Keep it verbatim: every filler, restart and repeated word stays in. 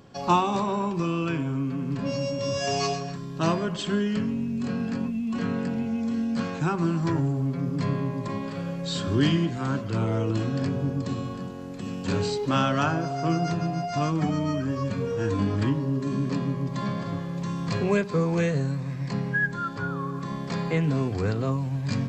on the limb of a tree, coming home, sweetheart darling, just my rifle, pony, and me. Whippoorwill in the willow,